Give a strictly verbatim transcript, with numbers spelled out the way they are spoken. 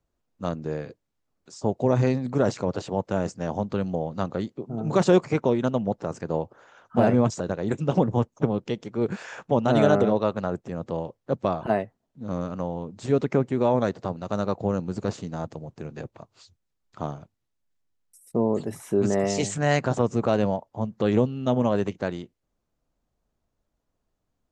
なんで、そこら辺ぐらいしか私持ってないですね。本当にもう、なんかい、昔はよく結構いろんなもの持ってたんですけど、もうやはい。めました。だからいろんなもの持っても結局、もう何が何だか分うん。からなくなるっていうのと、やっぱ、はい。うん、あの、需要と供給が合わないと多分なかなかこれ難しいなと思ってるんで、やっぱ。はい。そうです難しいですね。ね、仮想通貨でも。本当いろんなものが出てきたり。